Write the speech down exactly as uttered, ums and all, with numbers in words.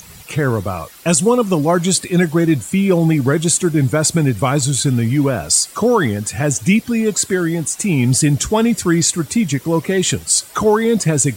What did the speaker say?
care about. As one of the largest integrated fee-only registered investment advisors in the U S, Corient has deeply experienced teams in twenty-three strategic locations. Corient has a